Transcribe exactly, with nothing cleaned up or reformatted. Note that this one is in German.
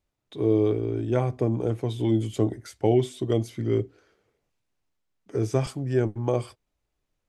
Äh, ja, hat dann einfach so ihn sozusagen exposed, so ganz viele äh, Sachen, die er macht.